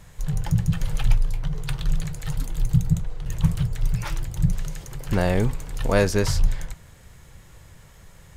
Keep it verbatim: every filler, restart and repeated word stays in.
No. Where's this?